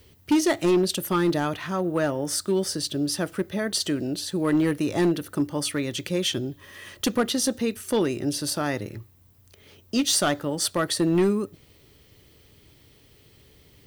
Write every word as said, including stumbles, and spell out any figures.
PISA aims to find out how well school systems have prepared students who are near the end of compulsory education to participate fully in society. Each cycle sparks a new